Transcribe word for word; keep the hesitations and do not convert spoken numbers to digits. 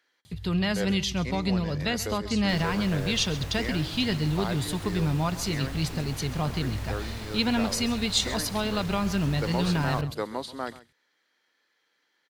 U Egiptu nezvanično poginulo dvesta, ranjeno više od četiri hiljade ljudi u sukobima Morcijevih pristalica i protivnika. Ivana Maksimović osvojila bronzanu medalju na Evropskom.